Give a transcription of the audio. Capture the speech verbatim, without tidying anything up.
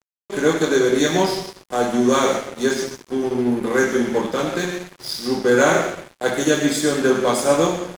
creo que deberíamos ayudar, y es un reto importante, superar aquella visión del pasado